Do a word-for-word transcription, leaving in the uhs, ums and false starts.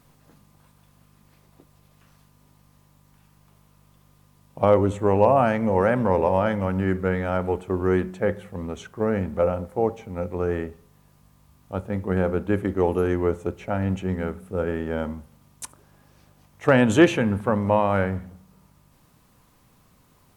I was relying, or am relying, on you being able to read text from the screen, but unfortunately I think we have a difficulty with the changing of the um, transition from my